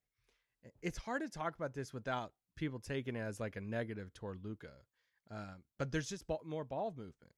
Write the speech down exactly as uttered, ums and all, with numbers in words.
it's hard to talk about this without people taking it as like a negative toward Luka. Um, but there's just ball, more ball movement.